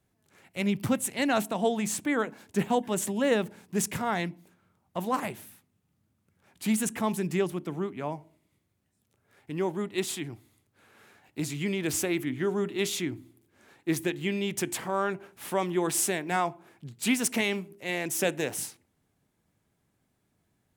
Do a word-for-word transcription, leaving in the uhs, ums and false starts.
And he puts in us the Holy Spirit to help us live this kind of life. Jesus comes and deals with the root, y'all. And your root issue is you need a Savior. Your root issue is that you need to turn from your sin. Now, Jesus came and said this.